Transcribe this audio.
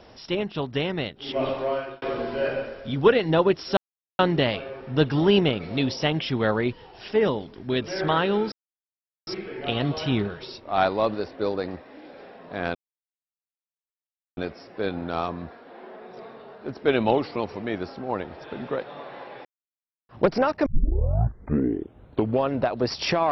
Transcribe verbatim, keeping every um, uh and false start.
substantial damage. You wouldn't know it's Sunday. The gleaming new sanctuary filled with smiles and tears. I love this building, and it's been um, it's been emotional for me this morning. It's been great. What's not the one that was charged